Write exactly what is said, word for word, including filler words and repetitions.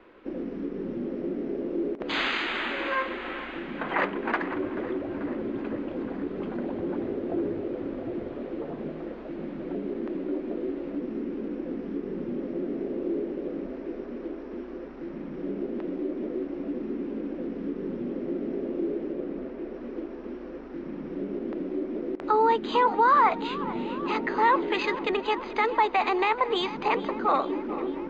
I can't watch. That clownfish is gonna get stung by the anemone's tentacles.